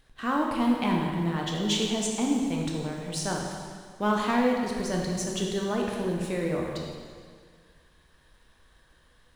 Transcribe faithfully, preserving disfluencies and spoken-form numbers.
How can Emma imagine she has anything to learn herself, while Harriet is presenting such a delightful inferiority?